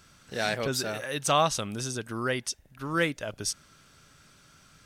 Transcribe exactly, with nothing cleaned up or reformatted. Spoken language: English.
Yeah, I hope so. It's awesome. This is a great, great episode.